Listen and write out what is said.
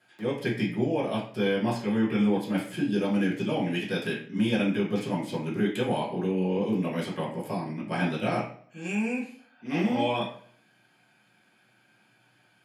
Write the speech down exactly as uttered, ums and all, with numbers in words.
Jag upptäckte igår att eh, Maskrov har gjort en låt som är fyra minuter lång, vilket är typ mer än dubbelt så långt som det brukar vara. Och då undrar man ju såklart, vad fan, vad händer där? Mm. Mm. Och